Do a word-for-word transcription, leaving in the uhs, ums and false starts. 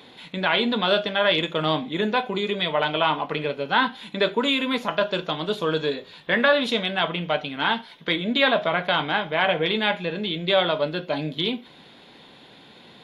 இந்த ஐந்து மதத்தினரா இருக்கணும், இருந்தா குடியுரிமை வழங்கலாம் அப்படிங்கறது தான் இந்த குடியுரிமை சட்ட திருத்தம் வந்து சொல்லுது. ரெண்டாவது விஷயம் என்ன அப்படின்னு பாத்தீங்கன்னா, இப்ப இந்தியால பிறக்காம வேற வெளிநாட்டில இருந்து இந்தியாவில வந்து தங்கி